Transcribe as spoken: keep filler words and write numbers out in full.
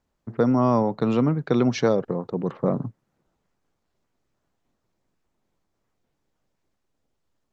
فاهم، اه وكانوا زمان بيتكلموا شعر يعتبر فعلا.